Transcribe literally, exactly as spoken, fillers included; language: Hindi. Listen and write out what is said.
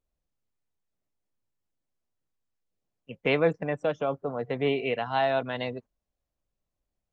टेबल टेनिस का शौक तो मुझे भी रहा है, और मैंने